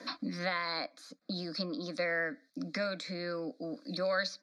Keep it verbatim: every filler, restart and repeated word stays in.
that you can either go to your